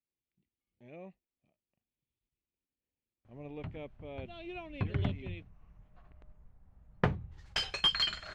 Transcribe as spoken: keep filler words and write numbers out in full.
You know, I'm gonna look up. Uh, no, you don't need to look any.